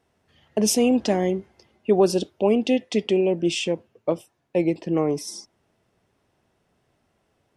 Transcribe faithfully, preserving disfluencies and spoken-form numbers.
At the same time, he was appointed titular bishop of Agathonice.